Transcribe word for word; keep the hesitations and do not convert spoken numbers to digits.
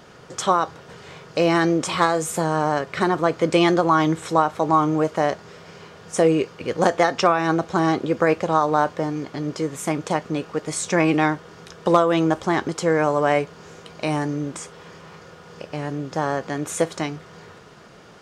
top and has uh, kind of like the dandelion fluff along with it. So you, you let that dry on the plant, you break it all up and, and do the same technique with the strainer, blowing the plant material away and, and uh, then sifting.